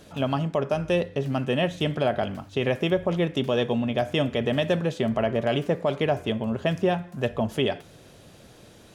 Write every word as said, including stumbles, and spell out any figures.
Lo más importante es mantener siempre la calma. Si recibes cualquier tipo de comunicación que te mete presión para que realices cualquier acción con urgencia, desconfía.